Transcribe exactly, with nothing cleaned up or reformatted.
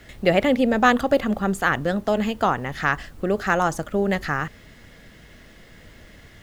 เดี๋ยวให้ทางทีมแม่บ้านเข้าไปทำความสะอาดเบื้องต้นให้ก่อนนะคะคุณลูกค้ารอสักครู่นะคะ